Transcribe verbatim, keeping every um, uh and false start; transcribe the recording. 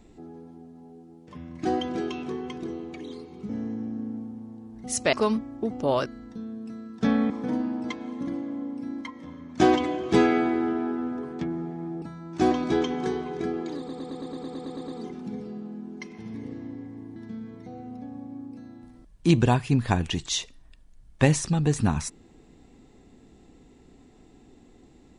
S pekom u pod. Ibrahim Hadžić. Pesma bez nas.